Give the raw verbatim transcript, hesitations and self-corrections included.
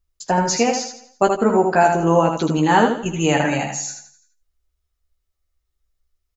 substàncies pot provocar dolor abdominal i diarrees.